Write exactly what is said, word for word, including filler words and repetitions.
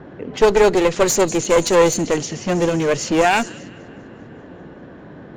Yo creo que el esfuerzo que se ha hecho de descentralización de la universidad